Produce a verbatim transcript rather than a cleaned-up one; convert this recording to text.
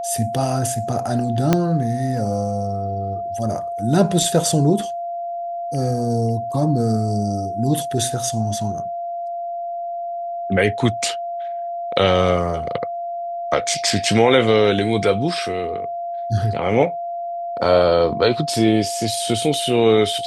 C'est pas, c'est pas anodin, mais euh, voilà. L'un peut se faire sans l'autre, euh, comme euh, l'autre peut se faire sans, sans l'un. Bah écoute, euh, ah, tu, tu, tu m'enlèves euh, les mots de la bouche, euh, carrément. Euh, bah écoute, c'est, c'est, ce sont sur, euh, sur